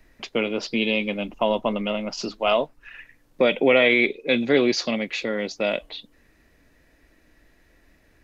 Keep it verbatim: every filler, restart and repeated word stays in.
to go to this meeting and then follow up on the mailing list as well. But what I, at the very least, want to make sure is that